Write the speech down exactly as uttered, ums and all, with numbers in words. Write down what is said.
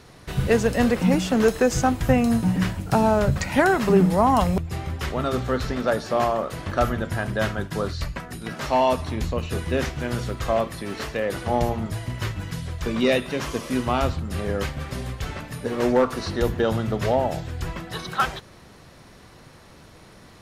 is an indication that there's something uh, terribly wrong. One of the first things I saw covering the pandemic was the call to social distance, a call to stay at home. But yet, just a few miles from here, there were workers still building the wall. This country